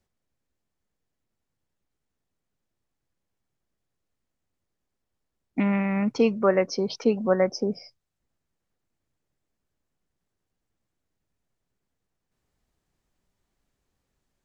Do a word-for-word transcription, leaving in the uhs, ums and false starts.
উম ঠিক বলেছিস, ঠিক বলেছিস।